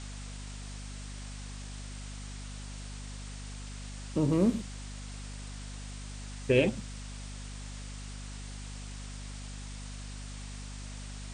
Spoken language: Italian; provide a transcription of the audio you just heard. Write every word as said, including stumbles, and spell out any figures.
Mhm. Sì.